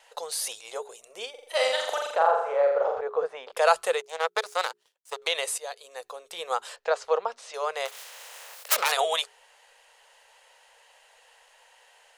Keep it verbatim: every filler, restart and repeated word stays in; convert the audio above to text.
consiglio quindi, e in alcuni casi è proprio così. Il carattere di una persona, sebbene sia in continua trasformazione, rimane unico.